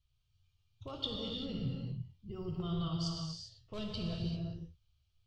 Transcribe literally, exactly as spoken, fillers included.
What are they doing? The old man asked, pointing at the